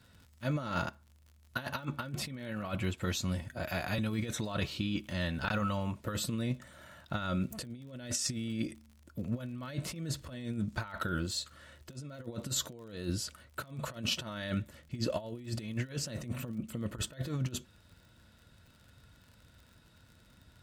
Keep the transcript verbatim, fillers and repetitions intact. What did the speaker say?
I'm uh, I, I'm I'm Team Aaron Rodgers personally. I I know he gets a lot of heat, and I don't know him personally. Um, to me, when I see when my team is playing the Packers, doesn't matter what the score is, come crunch time, he's always dangerous. I think from from a perspective of just